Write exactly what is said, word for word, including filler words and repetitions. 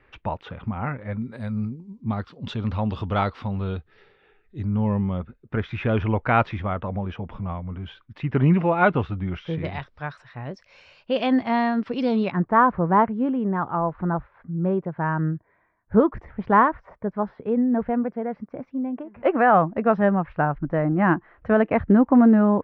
spat, zeg maar. En, en maakt ontzettend handig gebruik van de enorme prestigieuze locaties waar het allemaal is opgenomen. Dus het ziet er in ieder geval uit als de duurste serie. Het ziet er echt prachtig uit. Hey, en uh, voor iedereen hier aan tafel, waren jullie nou al vanaf meet af aan hooked, verslaafd? Dat was in november tweeduizend zestien, denk ik. Ik wel. Ik was helemaal verslaafd meteen, ja. Terwijl ik echt nul komma nul